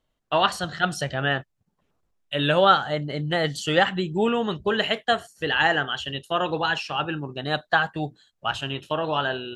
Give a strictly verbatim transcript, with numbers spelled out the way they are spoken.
او احسن خمسة كمان. اللي هو ان إن السياح بيجوا من كل حتة في العالم عشان يتفرجوا بقى على الشعاب المرجانية بتاعته، وعشان يتفرجوا على